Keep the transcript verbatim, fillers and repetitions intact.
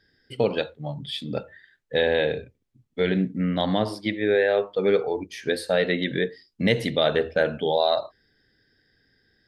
soracaktım onun dışında. Ee, Böyle namaz gibi veyahut da böyle oruç vesaire gibi net ibadetler, dua